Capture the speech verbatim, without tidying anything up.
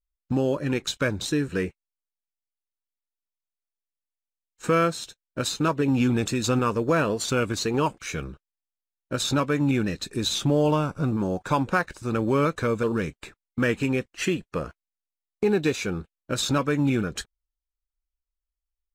more inexpensively. First, a snubbing unit is another well-servicing option. A snubbing unit is smaller and more compact than a workover rig, making it cheaper. In addition, a snubbing unit